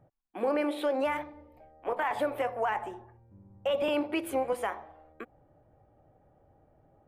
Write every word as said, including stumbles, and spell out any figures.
Moi-même Sonia, mon pas jamais fait quoi. Aidez un petit comme ça.